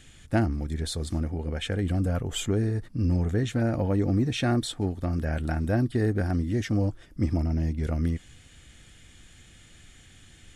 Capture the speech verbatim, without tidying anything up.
دم مدیر سازمان حقوق بشر ایران در اسلو نروژ و آقای امید شمس حقوقدان در لندن که به همگی شما میهمانان گرامی